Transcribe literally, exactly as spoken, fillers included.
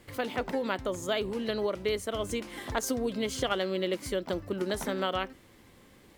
فالحكومة تزاي هو اللي نوردي سرغزيد أسوجنا الشغلة من الإلكسيون تنكلنا سمراك